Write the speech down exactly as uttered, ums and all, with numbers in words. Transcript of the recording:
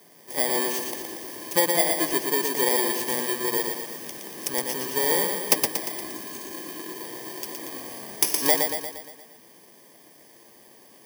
And head half is opposed to all your standard little connections there.